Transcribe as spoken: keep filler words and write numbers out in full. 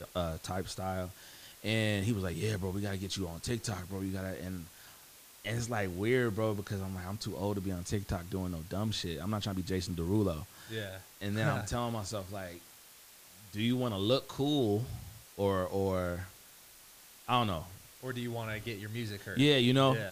uh, type style. And he was like, yeah, bro, we got to get you on TikTok, bro. You got to, and, and it's like weird, bro, because I'm like, I'm too old to be on TikTok doing no dumb shit. I'm not trying to be Jason Derulo. Yeah. And then I'm telling myself, like, do you want to look cool or, or, I don't know. Or do you want to get your music heard? Yeah, you know. Yeah.